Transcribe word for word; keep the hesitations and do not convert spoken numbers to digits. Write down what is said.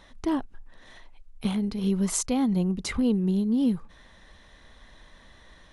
up, and he was standing between me and you.